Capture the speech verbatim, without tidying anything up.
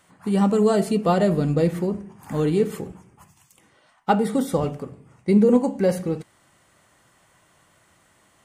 तो यहाँ पर हुआ इसकी पावर है वन बाई फोर और ये फोर। अब इसको सॉल्व करो, इन दोनों को प्लस करो।